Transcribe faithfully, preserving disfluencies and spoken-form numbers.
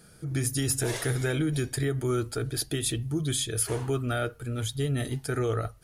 Бездействовать, когда люди требуют обеспечить будущее, свободное от принуждения и террора.